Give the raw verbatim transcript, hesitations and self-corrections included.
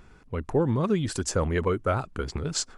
My poor mother used to tell me about that business,